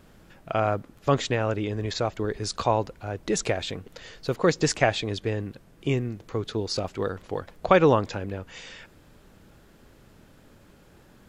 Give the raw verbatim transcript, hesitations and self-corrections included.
uh, functionality in the new software is called uh, disk caching. So of course disk caching has been in Pro Tools software for quite a long time now.